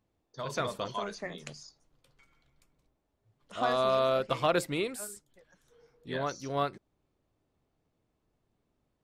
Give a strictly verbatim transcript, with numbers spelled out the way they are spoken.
Tell that us sounds about fun. the hottest memes. Uh, the hottest memes? You yes. want, you want...